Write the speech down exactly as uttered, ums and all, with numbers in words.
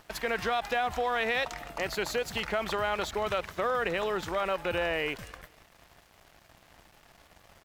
It's going to drop down for a hit, and Sositsky comes around to score the third Hillers run of the day.